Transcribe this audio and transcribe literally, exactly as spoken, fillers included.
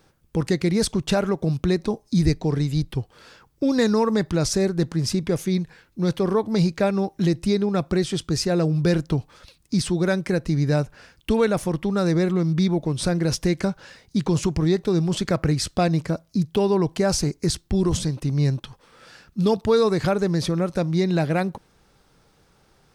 porque quería escucharlo completo y de corridito. Un enorme placer de principio a fin. Nuestro rock mexicano le tiene un aprecio especial a Humberto y su gran creatividad. Tuve la fortuna de verlo en vivo con Sangre Azteca y con su proyecto de música prehispánica, y todo lo que hace es puro sentimiento. No puedo dejar de mencionar también la gran